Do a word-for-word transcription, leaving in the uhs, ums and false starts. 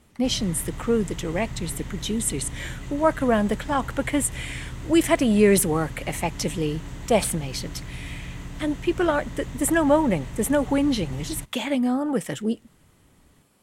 technicians, the crew, the directors, the producers who work around the clock, because we've had a year's work effectively decimated. And people aren't, there's no moaning, there's no whinging, they're just getting on with it. We